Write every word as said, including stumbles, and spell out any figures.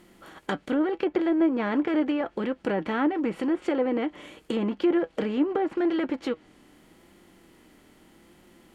Approval കിട്ടില്ലെന്ന് ഞാൻ കരുതിയ ഒരു പ്രധാന ബിസിനസ് ചെലവിന് എനിക്കൊരു റീഇംബേഴ്സ്മെന്റ് ലഭിച്ചു.